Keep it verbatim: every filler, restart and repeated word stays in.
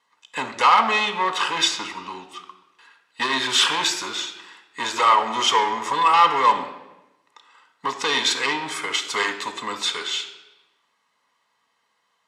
En daarmee wordt Christus bedoeld. Jezus Christus is daarom de zoon van Abraham. Mattheüs één, vers twee tot en met zes.